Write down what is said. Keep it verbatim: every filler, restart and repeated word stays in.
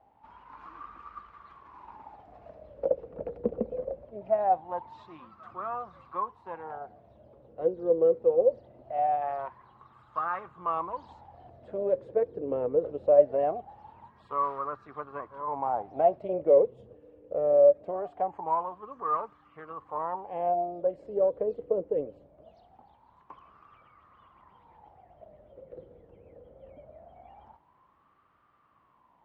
We have, let's see, twelve goats that are under a month old, uh, five mamas, two expectant mamas besides them. So let's see, what is that? Oh my, nineteen goats. Uh, tourists come from all over the world here to the farm, and they see all kinds of fun things.